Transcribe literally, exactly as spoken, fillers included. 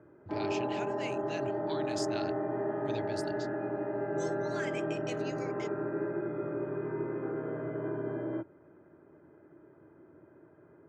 passion. How do they then harness that for their business? Well, one, if you were... If